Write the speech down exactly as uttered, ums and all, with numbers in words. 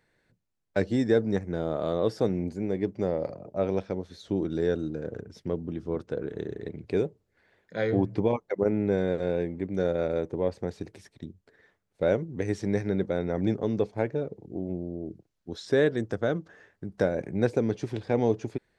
اكيد يا ابني، احنا أنا اصلا نزلنا جبنا اغلى خامة في السوق اللي هي ال- اسمها بوليفار تقريبا يعني كده. ايوه. والطباعة كمان آه، جبنا طباعة اسمها سلك سكرين، فاهم؟ بحيث ان احنا نبقى عاملين انضف حاجة و... والسعر انت فاهم. انت الناس لما تشوف الخامة وتشوف